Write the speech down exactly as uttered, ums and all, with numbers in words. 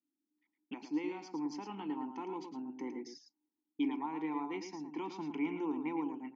Las legas comenzaron a levantar los manteles, y la madre abadesa entró sonriendo benévolamente.